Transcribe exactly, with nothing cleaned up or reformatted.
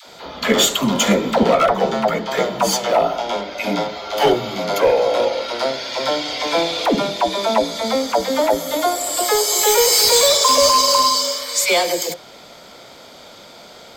Escuchen toda la competencia en punto. Se ha detectado.